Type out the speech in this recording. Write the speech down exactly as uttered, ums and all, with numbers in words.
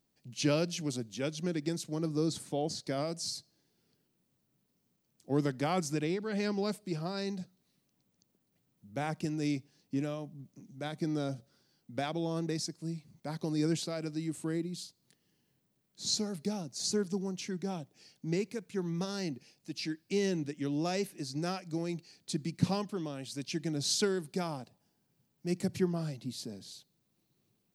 judge was a judgment against one of those false gods, or the gods that Abraham left behind back in the, you know, back in the Babylon, basically, back on the other side of the Euphrates. Serve God. Serve the one true God. Make up your mind that you're in, that your life is not going to be compromised, that you're going to serve God. Make up your mind, he says.